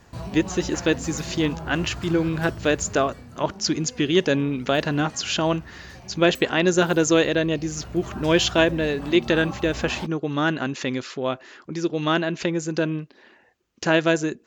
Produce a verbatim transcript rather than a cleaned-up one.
witzig ist, weil es diese vielen Anspielungen hat, weil es da auch zu inspiriert, dann weiter nachzuschauen. Zum Beispiel eine Sache, da soll er dann ja dieses Buch neu schreiben, da legt er dann wieder verschiedene Romananfänge vor. Und diese Romananfänge sind dann teilweise